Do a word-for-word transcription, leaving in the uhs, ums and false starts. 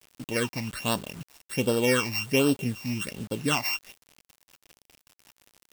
break in common, so the lore is very confusing, but yes,